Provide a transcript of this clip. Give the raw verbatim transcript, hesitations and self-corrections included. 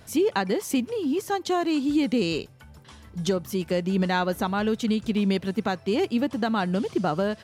සී අද Sydney සංචාරයේ යෙදේ. Job සීකර් දීමනාව සමාලෝචනය කිරීමේ ප්‍රතිපත්තිය ඉවත දමා නොමැති බව